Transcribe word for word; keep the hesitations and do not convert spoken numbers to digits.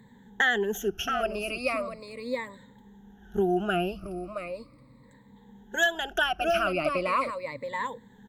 อ่านหนังสือพิมพ์วันนี้หรือยังวันนี้หรือยังรู้ไหมรู้ไหมเรื่องนั้นกลายเป็นข่าวใหญ่ไปแล้วข่าวใหญ่ไปแล้ว